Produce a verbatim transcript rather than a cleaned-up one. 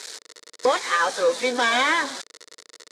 Bốt ảo tưởng phim má.